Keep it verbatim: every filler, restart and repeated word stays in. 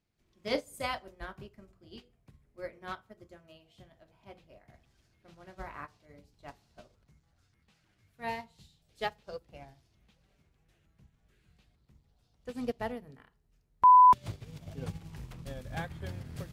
This set would not be complete were it not for the donation of head hair from one of our actors, Jeff Pope. Fresh Jeff Pope hair. Doesn't get better than that. Yeah. And action for